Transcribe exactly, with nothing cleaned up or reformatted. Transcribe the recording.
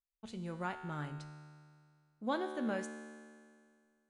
Not in your right mind. One of the most